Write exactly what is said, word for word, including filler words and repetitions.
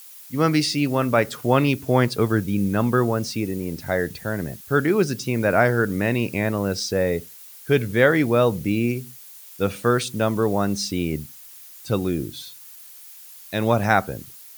U M B C won by twenty points over the number one seed in the entire tournament. Purdue is a team that I heard many analysts say could very well be the first number one seed to lose. And what happened?